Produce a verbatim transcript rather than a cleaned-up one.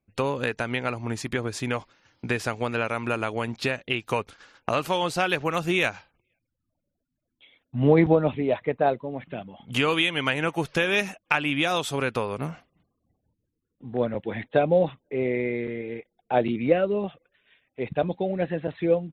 eh, también a los municipios vecinos de San Juan de la Rambla, La Guancha e Icod. Adolfo González, buenos días. Muy buenos días, ¿qué tal? ¿Cómo estamos? Yo bien, me imagino que ustedes aliviados sobre todo, ¿no? Bueno, pues estamos eh, aliviados, estamos con una sensación